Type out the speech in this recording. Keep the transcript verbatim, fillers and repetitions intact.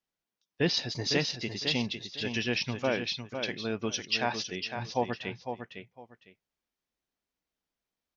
This has necessitated changes to the traditional vows, particularly those of chastity and poverty.